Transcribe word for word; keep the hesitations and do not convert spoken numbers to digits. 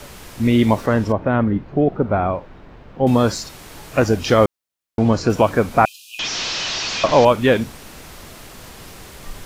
me, my friends, my family talk about almost as a joke, almost as like a bad, oh yeah,